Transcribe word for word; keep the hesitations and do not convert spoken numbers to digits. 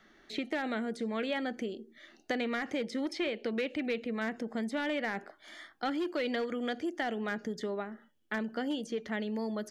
શીતળામાં હજુ મળ્યા નથી. તને માથે જૂ છે તો બેઠી બેઠી માથું ખંજવાળે રાખ. અહીં કોઈ નવરું નથી તારું માથું જોવા. આમ કહી જેઠાણી મોં